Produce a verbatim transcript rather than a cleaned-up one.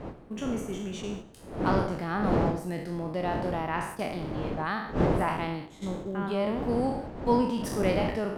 Čo myslíš, Miši? Ale tak áno, mali sme tu moderátora Rastia Ilieva, zahraničnú úderku, politickú redaktorku